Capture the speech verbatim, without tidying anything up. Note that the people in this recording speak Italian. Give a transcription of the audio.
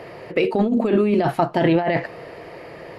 E comunque lui l'ha fatta arrivare a